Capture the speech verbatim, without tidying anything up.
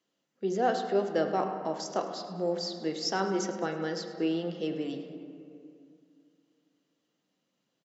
Results drove the bulk of stocks moves with some disappointments weighing heavily.